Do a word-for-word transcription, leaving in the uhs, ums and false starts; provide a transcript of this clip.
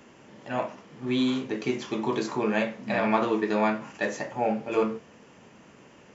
you know, we the kids will go to school, right, and our mother will be the one that's at home alone.